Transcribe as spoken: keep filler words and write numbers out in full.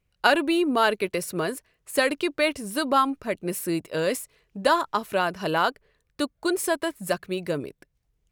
عربی مارکیٹَس منٛز سڑکہِ پٮ۪ٹھ زٕ بم پھٹنہٕ سۭتۍ ٲسۍ داہ افراد ہلاک تہٕ کُنسَتتھ زخمی گٔمٕتۍ۔